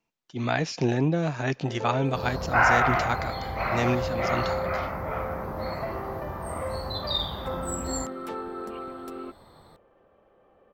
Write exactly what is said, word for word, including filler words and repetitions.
Die meisten Länder halten die Wahlen bereits am selben Tag ab, nämlich am Sonntag.